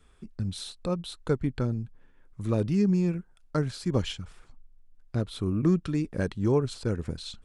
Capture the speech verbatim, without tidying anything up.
and Stabskapitan Vladimir Artsibashev. Absolutely at your service.